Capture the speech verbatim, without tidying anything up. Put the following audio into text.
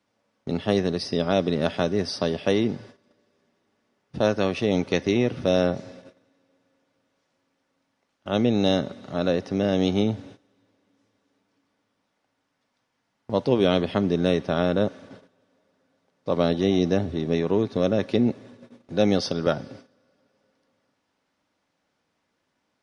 من حيث الاستيعاب لأحاديث الصحيحين فاته شيء كثير، فعملنا على إتمامه وطبع بحمد الله تعالى طبعة جيدة في بيروت، ولكن لم يصل بعد.